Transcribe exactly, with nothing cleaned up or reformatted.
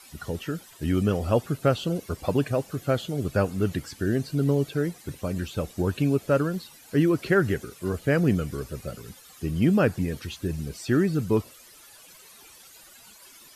and culture? Are you a mental health professional or public health professional without lived experience in the military but find yourself working with veterans? Are you a caregiver or a family member of a veteran? Then you might be interested in a series of books